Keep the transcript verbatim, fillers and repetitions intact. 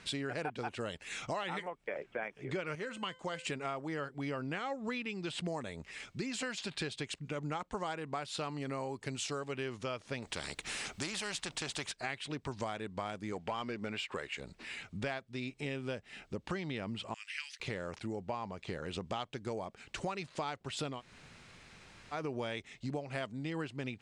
So you're headed to the train. All right. I'm okay. Thank you. Good. Here's my question. Uh, we are we are now reading this morning. These are statistics not provided by some, you know, conservative uh, think tank. These are statistics actually provided by the Obama administration that the in the, the premiums on health care through Obamacare is about to go up twenty-five percent on. By the way, you won't have near as many